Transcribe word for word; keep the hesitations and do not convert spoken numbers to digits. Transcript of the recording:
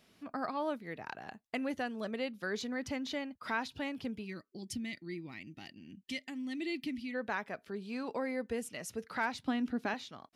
or all of your data. And with unlimited version retention, CrashPlan can be your ultimate rewind button. Get unlimited computer backup for you or your business with CrashPlan Professional.